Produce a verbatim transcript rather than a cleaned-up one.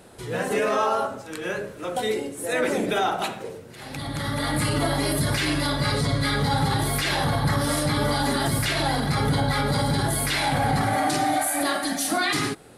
안녕하세요. 저는 럭키 쌤입니다.